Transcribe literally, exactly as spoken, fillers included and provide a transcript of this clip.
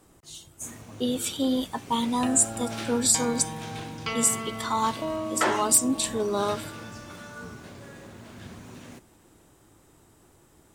If he abandons that pursuit, it's because it wasn't true love.